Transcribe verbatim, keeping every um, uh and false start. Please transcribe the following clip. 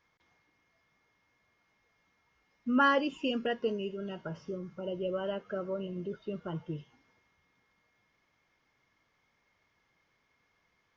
Mary siempre ha tenido una pasión para llevar a cabo en la industria infantil.